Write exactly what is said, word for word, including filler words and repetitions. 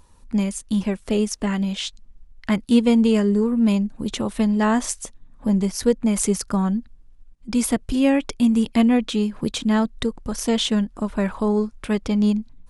softness in her face vanished, and even the allurement which often lasts when the sweetness is gone, disappeared in the energy which now took possession of her whole threatening